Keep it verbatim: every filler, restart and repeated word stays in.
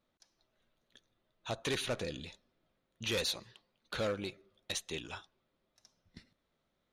Ha tre fratelli: Jason, Curly e Stella.